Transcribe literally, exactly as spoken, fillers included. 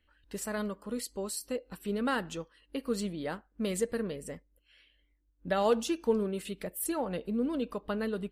che saranno corrisposte a fine maggio e così via, mese per mese. Da oggi, con l'unificazione in un unico pannello di